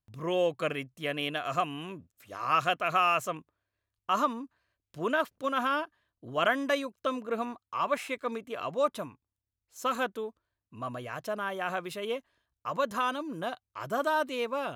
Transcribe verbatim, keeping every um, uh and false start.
Broker इत्यनेन अहं व्याहतः आसम्, अहं पुनः पुनः वरण्डयुक्तं गृहम् आवश्यकम् इति अवोचम्, सः तु मम याचनायाः विषये अवधानं न अददादेव।